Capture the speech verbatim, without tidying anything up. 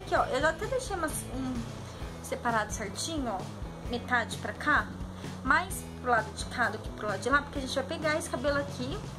Aqui, ó, eu até deixei umas, um separado certinho, ó, metade pra cá, mais pro lado de cá do que pro lado de lá, porque a gente vai pegar esse cabelo aqui